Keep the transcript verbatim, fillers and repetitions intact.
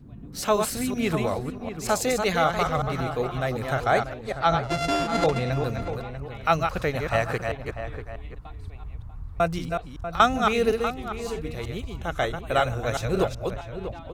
सावस्रि मिरुआव सासे देहा फाहामगिरिखौ नायनो थाखाय आं गोबाव नेनांदोंमोन। आं फोथायनो हायाखै दि आं बे रोखोमनि सिबिथायनि थाखाय रां होगासिनो दं।